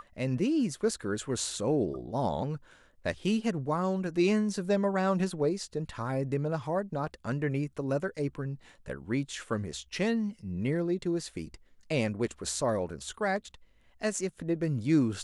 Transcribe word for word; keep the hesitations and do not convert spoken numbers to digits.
and these whiskers were so long that he had wound the ends of them around his waist and tied them in a hard knot underneath the leather apron that reached from his chin nearly to his feet, and which was soiled and scratched, as if it had been used